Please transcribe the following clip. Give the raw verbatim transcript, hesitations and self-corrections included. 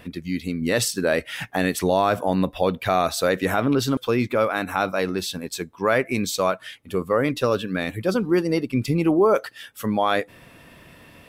interviewed him yesterday, and it's live on the podcast. So if you haven't listened, please go and have a listen. It's a great insight into a very intelligent man who doesn't really need to continue to work, from my